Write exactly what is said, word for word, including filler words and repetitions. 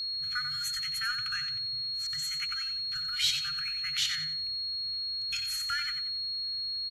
for most of its output, specifically Fukushima Prefecture. In spite of